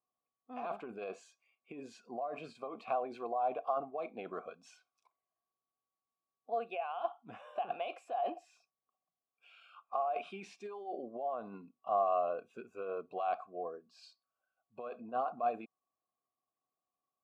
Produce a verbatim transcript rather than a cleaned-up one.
Oh. After this, his largest vote tallies relied on white neighborhoods. Well, yeah, that makes sense. Uh, he still won uh, the, the black wards, but not by the